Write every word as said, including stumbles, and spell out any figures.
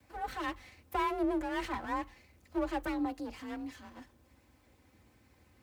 คุณลูกค้าแจ้งนิดนึงก็ได้ค่ะว่าคุณลูกค้าจองมากี่ท่านคะ